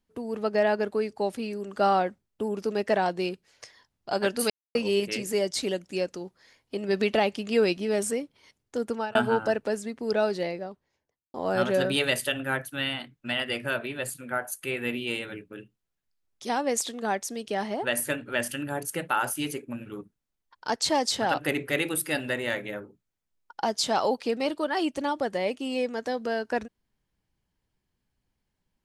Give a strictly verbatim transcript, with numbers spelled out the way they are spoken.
Tour वगैरह, अगर कोई कॉफी उनका टूर तुम्हें करा दे, अगर तुम्हें अच्छा ये ओके। चीज़ें अच्छी लगती है तो इनमें भी ट्रैकिंग ही होएगी वैसे, तो तुम्हारा हाँ वो हाँ। पर्पस भी पूरा हो जाएगा। हाँ और मतलब अ, ये वेस्टर्न घाट्स में मैंने देखा अभी, वेस्टर्न घाट्स के इधर ही है ये बिल्कुल। क्या वेस्टर्न घाट्स में क्या है? वेस्टर्न वेस्टर्न घाट्स के पास ही है चिकमंगलूर। अच्छा अच्छा। मतलब करीब करीब उसके अंदर ही आ गया वो। अच्छा ओके, मेरे को ना इतना पता है कि ये मतलब अ, कर